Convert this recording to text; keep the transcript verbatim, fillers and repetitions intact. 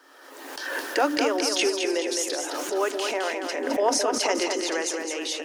Doug Dale's junior minister, Lord Carrington, also attended his resignation.